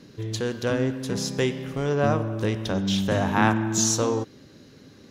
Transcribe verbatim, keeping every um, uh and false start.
Today to speak without they touch their hats, so